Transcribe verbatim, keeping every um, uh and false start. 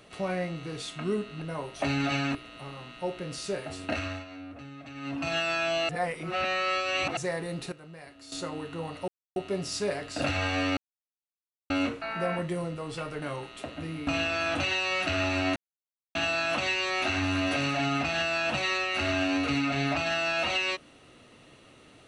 playing this root note, um, open sixth. A is that into the mix, so we're going open sixth. Then we're doing those other notes. The